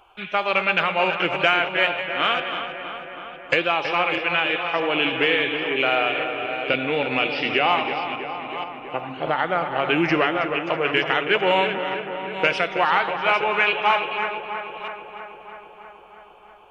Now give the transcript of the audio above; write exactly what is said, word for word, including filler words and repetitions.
انتظر منها موقف دافئ، ها؟ إذا صار البناء يتحول البيت إلى تنور مال شجار، طبعا هذا عذاب، هذا يوجب عذاب بالقبر، يتعذبهم فستعذب بالقبر.